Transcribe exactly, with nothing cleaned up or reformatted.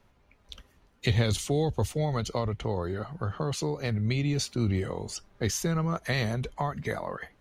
It has four performance auditoria, rehearsal and media studios, a cinema and art gallery.